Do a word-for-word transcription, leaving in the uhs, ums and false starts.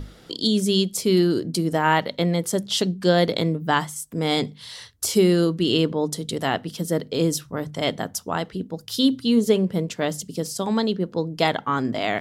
easy to do that, and it's such a good investment to be able to do that because it is worth it. That's why people keep using Pinterest, because so many people get on there